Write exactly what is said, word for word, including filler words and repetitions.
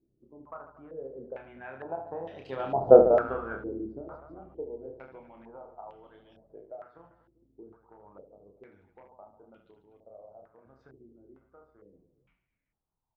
compartir el caminar de la fe que vamos tratando de realizar con esta comunidad. Ahora en este caso, pues con la parroquia de Juan, antes me tocó trabajar con los seminaristas en